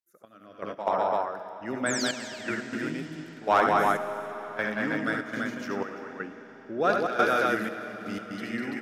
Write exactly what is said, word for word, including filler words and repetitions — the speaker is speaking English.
on another part. You mentioned unity, wife, and you mentioned joy. What does unity mean to you?